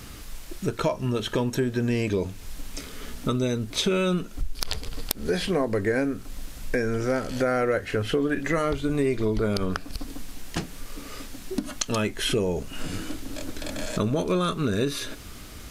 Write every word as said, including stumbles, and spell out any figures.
the cotton that's gone through the needle, and then turn this knob again in that direction so that it drives the needle down like so. And what will happen is